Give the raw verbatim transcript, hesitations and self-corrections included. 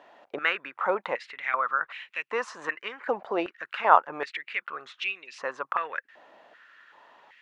It may be protested, however, that this is an incomplete account of Mister Kipling's genius as a poet.